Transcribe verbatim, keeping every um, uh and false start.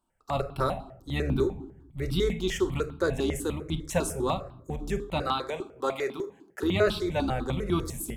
ಅರ್ಥ ಎಂದು ವಿಜಿಗಿಷು ವೃತ್ತ ಜಯಿಸಲು ಇಚ್ಛಿಸುವ ಉದ್ಯುಕ್ತನಾಗಲು ಬಗೆದು ಕ್ರಿಯಾಶೀಲನಾಗಲು ಯೋಚಿಸಿ.